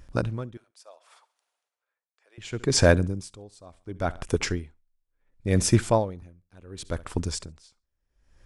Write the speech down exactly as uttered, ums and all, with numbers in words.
Let him undo himself. Teddy shook his head and then stole softly back to the tree, Nancy following him at a respectful distance.